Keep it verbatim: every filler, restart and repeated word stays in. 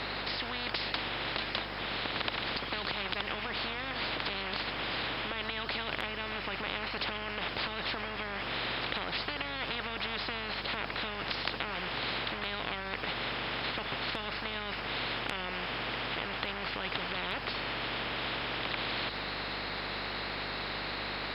sweeps. Okay, then over here is my nail kill items like my acetone, polish remover, polish thinner, Evo juices, top coats, um, nail art, false nails, um, and things like that.